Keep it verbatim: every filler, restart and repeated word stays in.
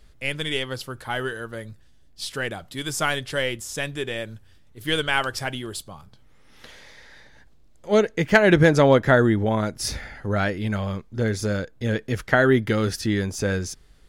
Anthony Davis for Kyrie Irving, straight up. Do the sign and trade, send it in. If you're the Mavericks, how do you respond? Well, it kind of depends on what Kyrie wants, right? You know, there's a, you know, if Kyrie goes to you and says,